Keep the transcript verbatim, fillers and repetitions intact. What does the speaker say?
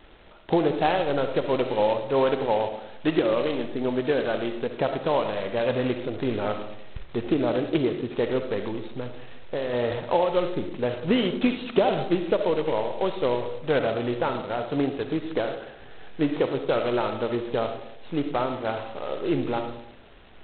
Proletärerna ska få det bra, då är det bra. Det gör ingenting om vi dödar lite kapitalägare, det liksom tillhör, det tillhör den etiska gruppegoismen. Eh, Adolf Hitler, vi tyskar, vi ska få det bra, och så dödar vi lite andra som inte är tyskar. Vi ska få större land och vi ska slippa andra inblandning.